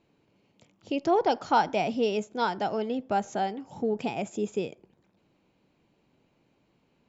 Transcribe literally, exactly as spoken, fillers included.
he told the court that he is not the only person who can assist it